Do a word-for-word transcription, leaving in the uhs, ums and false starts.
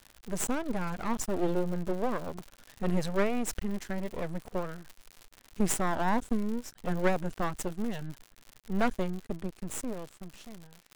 The sun god also illumined the world, and his rays penetrated every quarter. He saw all things and read the thoughts of men. Nothing could be concealed from Shamash.